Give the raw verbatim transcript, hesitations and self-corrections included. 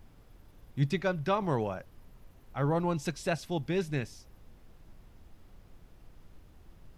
You think I'm dumb or what? I run one successful business.